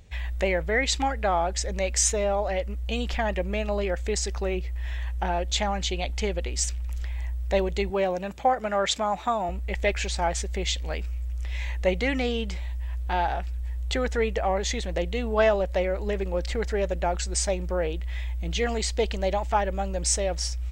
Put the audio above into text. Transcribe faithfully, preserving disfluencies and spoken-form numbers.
They are very smart dogs, and they excel at any kind of mentally or physically uh, challenging activities. They would do well in an apartment or a small home if exercised sufficiently. They do need uh, two or three, or excuse me, they do well if they are living with two or three other dogs of the same breed. And generally speaking, they don't fight among themselves